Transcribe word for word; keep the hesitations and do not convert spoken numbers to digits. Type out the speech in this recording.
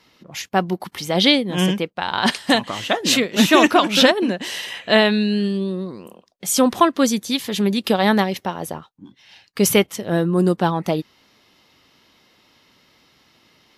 Bon, je suis pas beaucoup plus âgée, donc mmh. c'était pas. Je suis encore jeune. je, je suis encore jeune. Euh, si on prend le positif, je me dis que rien n'arrive par hasard, que cette euh, monoparentalité